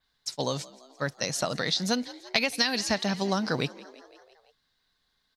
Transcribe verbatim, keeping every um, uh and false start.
It's full of birthday celebrations. And I guess now we just have to have a longer week.